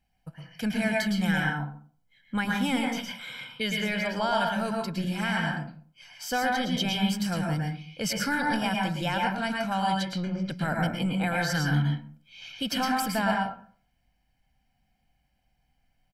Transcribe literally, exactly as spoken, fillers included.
compared to now. My hint is there's a lot of hope to be had. Sergeant James Tobin is currently at the Yavapai College Police Department in Arizona. He talks about